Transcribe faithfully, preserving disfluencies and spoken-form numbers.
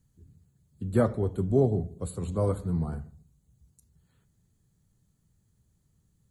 І дякувати Богу, постраждалих немає.